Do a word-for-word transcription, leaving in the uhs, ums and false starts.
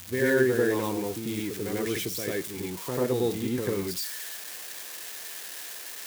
very, very nominal fee for the membership site for the incredible decodes.